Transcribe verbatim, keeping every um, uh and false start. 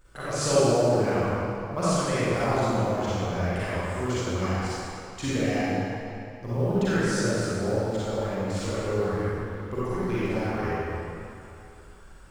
I got so worn out. Must have made a thousand dollars on that account, first and last. Too bad. The momentary sense of all this going swept over him, but quickly evaporated.